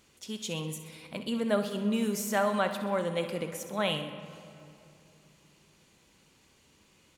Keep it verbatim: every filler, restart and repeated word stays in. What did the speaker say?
teachings, and even though he knew so much more than they could explain,